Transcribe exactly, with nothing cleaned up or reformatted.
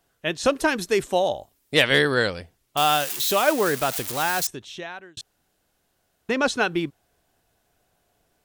And sometimes they fall. Yeah, very rarely. Uh, so I worry about the glass that shatters. They must not be